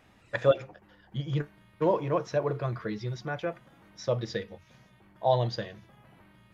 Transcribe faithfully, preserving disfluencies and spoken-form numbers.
I feel like you, you know what you know what set would have gone crazy in this matchup? Sub disable. All I'm saying.